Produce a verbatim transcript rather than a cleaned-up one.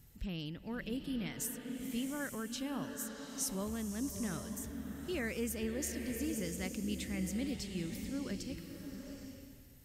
pain or achiness, fever or chills, swollen lymph nodes. Here is a list of diseases that can be transmitted to you through a tick